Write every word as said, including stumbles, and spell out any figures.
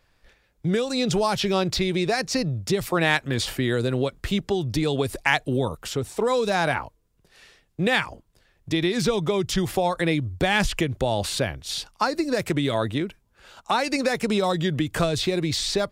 Millions watching on T V, that's a different atmosphere than what people deal with at work. So throw that out. Now, did Izzo go too far in a basketball sense? I think that could be argued. I think that could be argued because he had to be sep-